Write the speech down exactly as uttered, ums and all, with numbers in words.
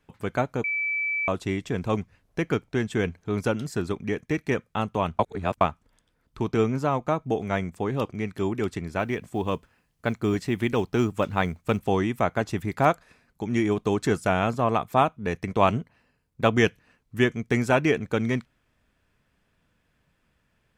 với các cơ báo chí truyền thông tích cực tuyên truyền, hướng dẫn sử dụng điện tiết kiệm, an toàn, hiệu quả. Thủ tướng giao các bộ ngành phối hợp nghiên cứu điều chỉnh giá điện phù hợp, căn cứ chi phí đầu tư, vận hành, phân phối và các chi phí khác, cũng như yếu tố trượt giá do lạm phát để tính toán. Đặc biệt, việc tính giá điện cần nghiên